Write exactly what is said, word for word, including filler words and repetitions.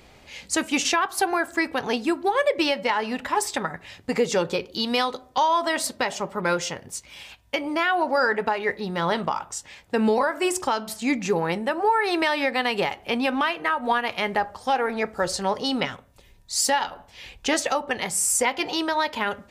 So if you shop somewhere frequently, you want to be a valued customer because you'll get emailed all their special promotions. And now a word about your email inbox. The more of these clubs you join, the more email you're going to get, and you might not want to end up cluttering your personal email. So just open a second email account